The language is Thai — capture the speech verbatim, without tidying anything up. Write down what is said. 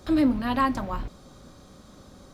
ทำไมมึงหน้าด้านจังวะ